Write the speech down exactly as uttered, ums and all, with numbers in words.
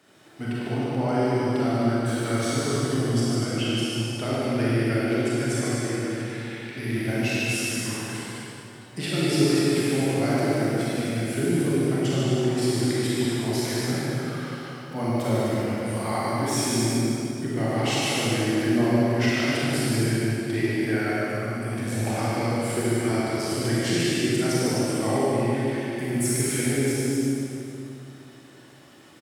mit Old Boy und dann mit äh, Circle of Fools, The Vengeance und dann noch Lady Vengeance. Jetzt haben wir Lady Vengeance geguckt. Ich war nicht so richtig vorbereitet, weil ich den Film von Bong Joon-ho nicht so wirklich gut auskenne und ähm, war ein bisschen überrascht von dem enormen Gestaltungswillen, den er in diesem Horrorfilm hat. Also von der Geschichte geht es erstmal um eine Frau, die ins Gefängnis